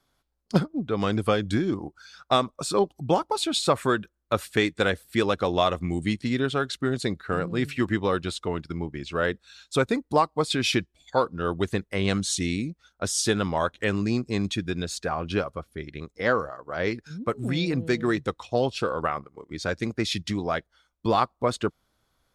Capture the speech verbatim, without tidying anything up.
Don't mind if I do. Um, so Blockbuster suffered a fate that I feel like a lot of movie theaters are experiencing currently. Mm. Fewer people are just going to the movies, right? So I think Blockbuster should partner with an A M C, a Cinemark, and lean into the nostalgia of a fading era, right? Mm. But reinvigorate the culture around the movies. I think they should do like Blockbuster